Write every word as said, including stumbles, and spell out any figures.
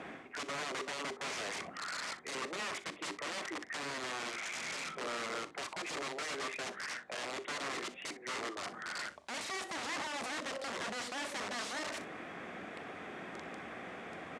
подавали дану пожежу. Знову ж таки, по наслідкам пошкоджено виявився моторний відсік двигуна. На щастя, жодного з випадків обійшлося без жертв.